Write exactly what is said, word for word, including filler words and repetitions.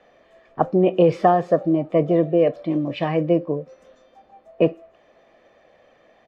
अपने एहसास, अपने तजुर्बे, अपने मुशाहिदे को एक